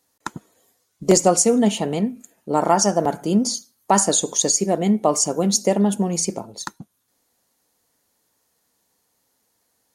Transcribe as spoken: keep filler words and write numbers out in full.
Des del seu naixement, la Rasa de Martins passa successivament pels següents termes municipals.